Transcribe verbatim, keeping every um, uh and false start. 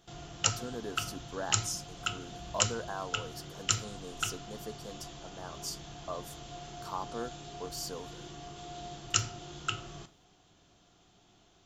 Alternatives to brass include other alloys containing significant amounts of copper or silver.